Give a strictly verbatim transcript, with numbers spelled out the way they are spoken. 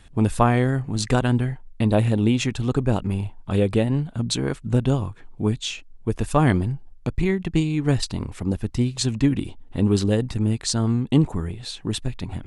When the fire was got under, and I had leisure to look about me, I again observed the dog, which, with the fireman, appeared to be resting from the fatigues of duty, and was led to make some inquiries respecting him.